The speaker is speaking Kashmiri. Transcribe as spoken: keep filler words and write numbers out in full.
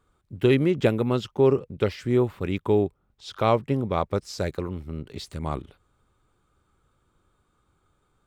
دوٚیمہِ جنگہِ منٛز کوٚر دۄشوٕیو فریقو سکاؤٹنگ باپتھ سائیکلن ہُنٛد استعمال۔